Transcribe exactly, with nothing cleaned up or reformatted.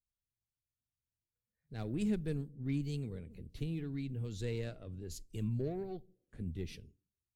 Now, we have been reading, we're going to continue to read in Hosea of this immoral condition